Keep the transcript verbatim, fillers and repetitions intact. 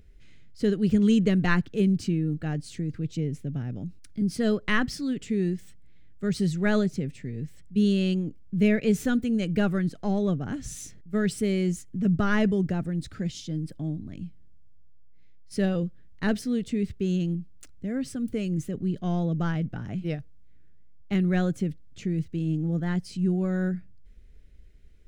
so that we can lead them back into God's truth, which is the Bible. And so absolute truth versus relative truth, being there is something that governs all of us versus the Bible governs Christians only. So absolute truth being there are some things that we all abide by. Yeah. And relative truth being, well, that's your